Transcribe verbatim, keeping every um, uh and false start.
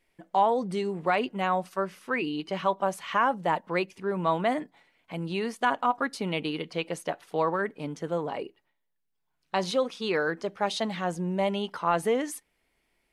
all do right now for free to help us have that breakthrough moment and use that opportunity to take a step forward into the light. As you'll hear, depression has many causes,